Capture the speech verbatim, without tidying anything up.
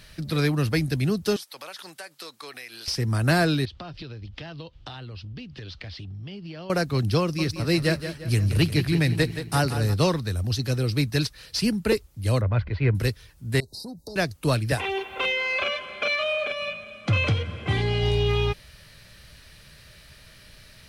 Dentro de unos veinte minutos tomarás contacto con el semanal espacio dedicado a los Beatles, casi media hora con Jordi Estadella y Enrique Climente alrededor de la música de los Beatles, siempre, y ahora más que siempre, de superactualidad.